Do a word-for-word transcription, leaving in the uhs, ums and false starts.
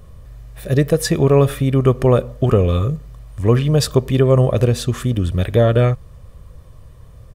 V editaci U R L feedu do pole U R L vložíme skopírovanou adresu feedu z Mergada